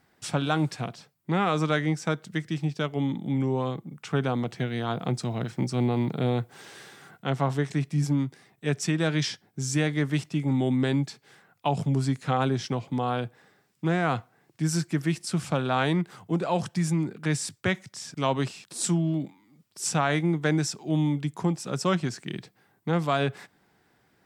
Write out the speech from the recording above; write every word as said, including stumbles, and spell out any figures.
verlangt hat. Ne? Also da ging es halt wirklich nicht darum, um nur Trailer-Material anzuhäufen, sondern äh, einfach wirklich diesem erzählerisch sehr gewichtigen Moment auch musikalisch nochmal, naja, dieses Gewicht zu verleihen und auch diesen Respekt, glaube ich, zu zeigen, wenn es um die Kunst als solches geht. Ne? Weil